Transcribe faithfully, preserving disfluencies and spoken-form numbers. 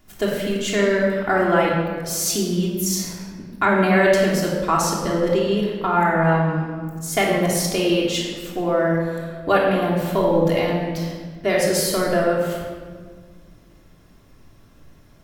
the future are like seeds. Our narratives of possibility are um, setting the stage for what may unfold, and there's a sort of